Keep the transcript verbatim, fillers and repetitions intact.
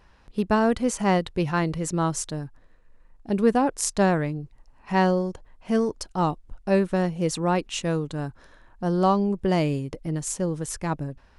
He bowed his head behind his master, and without stirring, held, hilt up, over his right shoulder, a long blade in a silver scabbard.